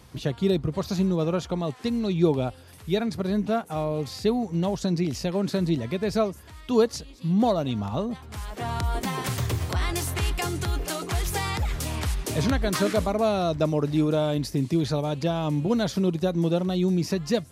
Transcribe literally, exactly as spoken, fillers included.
Shakira i propostes innovadores com el Tecno-Yoga. I ara ens presenta el seu nou senzill, segon senzill. Aquest és el Tu ets molt animal. És una cançó que parla d'amor lliure, instintiu i salvatge, amb una sonoritat moderna i un missatge